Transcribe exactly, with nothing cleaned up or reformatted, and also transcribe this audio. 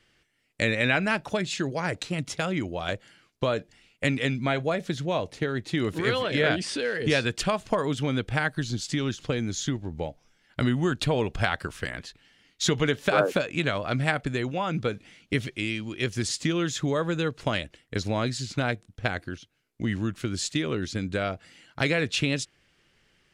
And and I'm not quite sure why. I can't tell you why. But and and my wife as well, Terry too. If, really? If, yeah, Are you serious? Yeah, the tough part was when the Packers and Steelers played in the Super Bowl. I mean, we're total Packer fans. So, but if right. I felt, you know, I'm happy they won. But if if the Steelers, whoever they're playing, as long as it's not the Packers, we root for the Steelers. And uh, I got a chance